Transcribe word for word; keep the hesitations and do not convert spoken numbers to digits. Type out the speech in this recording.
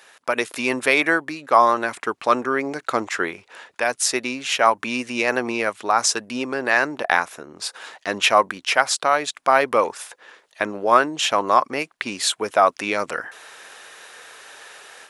But if the invader be gone after plundering the country, that city shall be the enemy of Lacedaemon and Athens, and shall be chastised by both, and one shall not make peace without the other.